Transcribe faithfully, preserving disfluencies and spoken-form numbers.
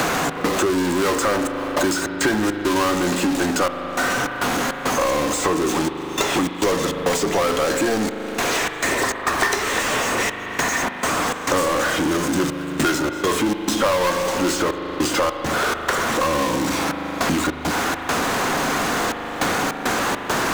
The real-time is continuing to run and keeping time, uh, so that when we plug the power supply back in, uh, your, your business. So if you lose power, this stuff is time. Um, you can